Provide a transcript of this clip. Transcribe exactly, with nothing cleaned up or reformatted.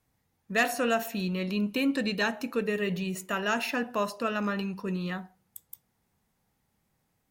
Verso la fine l'intento didattico del regista lascia il posto alla malinconia.